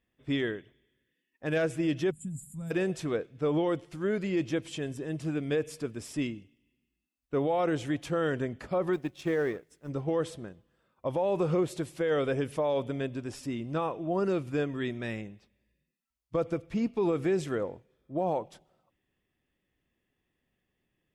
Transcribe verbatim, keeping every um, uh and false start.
appeared. And as the Egyptians fled into it, the Lord threw the Egyptians into the midst of the sea. The waters returned and covered the chariots and the horsemen of all the host of Pharaoh that had followed them into the sea. Not one of them remained. But the people of Israel walked